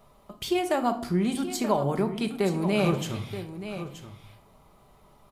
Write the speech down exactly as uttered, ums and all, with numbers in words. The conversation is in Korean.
피해자가 분리 조치가 어렵기 때문에 그렇죠. 그렇죠.